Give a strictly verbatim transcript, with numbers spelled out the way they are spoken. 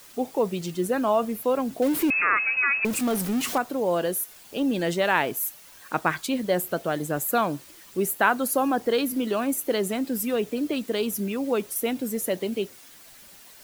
por covid dezenove foram confirmadas nas últimas vinte e quatro horas em Minas Gerais. A partir desta atualização, o estado soma três milhões trezentos e oitenta e três mil oitocentos e setenta e